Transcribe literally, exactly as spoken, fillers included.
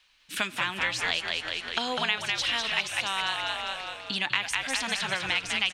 from founders like, oh, when I was a child, I saw, you know, X person on the cover of a magazine. I